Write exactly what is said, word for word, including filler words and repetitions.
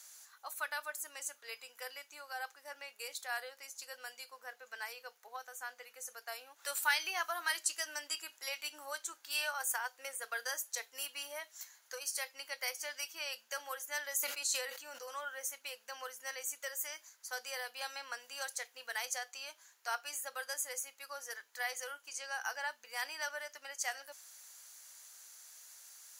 अब फटाफट से मैं इसे प्लेटिंग कर लेती हूँ। अगर आपके घर में गेस्ट आ रहे हो तो इस चिकन मंदी को घर पे बनाइएगा, बहुत आसान तरीके से बताई हूँ। तो फाइनली यहाँ पर हमारी चिकन मंदी की प्लेटिंग हो चुकी है और साथ में जबरदस्त चटनी भी है। तो इस चटनी का टेक्सचर देखिए, एकदम ओरिजिनल रेसिपी शेयर की हूँ, दोनों रेसिपी एकदम ओरिजिनल। इसी तरह से सऊदी अरबिया में मंदी और चटनी बनाई जाती है। तो आप इस जबरदस्त रेसिपी को ट्राई जरूर कीजिएगा। अगर आप बिरयानी लवर है तो मेरे चैनल का